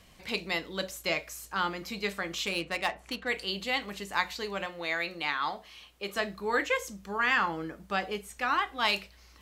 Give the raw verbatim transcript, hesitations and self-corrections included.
pigment lipsticks um, in two different shades. I got Secret Agent, which is actually what I'm wearing now. It's a gorgeous brown, but it's got like